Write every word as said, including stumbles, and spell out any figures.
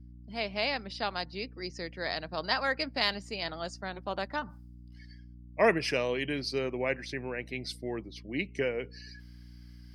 Hey, hey, I'm Michelle Magdziuk, researcher at N F L Network and fantasy analyst for N F L dot com. All right, Michelle, it is uh, the wide receiver rankings for this week. Uh,